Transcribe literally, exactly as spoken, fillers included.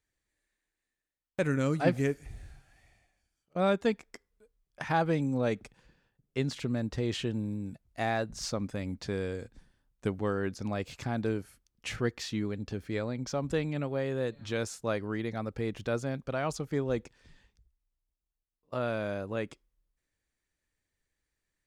I don't know. You I've, get. Well, I think having like instrumentation adds something to the words and like kind of tricks you into feeling something in a way that yeah. just like reading on the page doesn't. But I also feel like, uh, like